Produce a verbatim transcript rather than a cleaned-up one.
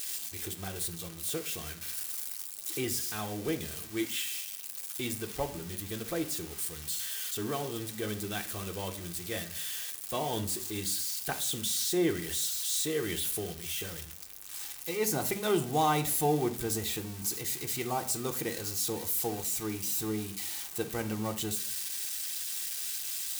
because Maddison's on the touchline, is our winger, which is the problem if you're going to play two up front. So rather than go into that kind of argument again, Barnes is, that's some serious, serious form he's showing. It is, and I think those wide forward positions, if if you like to look at it as a sort of four three three that Brendan Rodgers